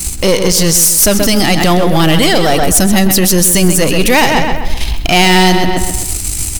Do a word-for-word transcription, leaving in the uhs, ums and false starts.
it's just something I don't want to do. Like sometimes there's just things that you dread. And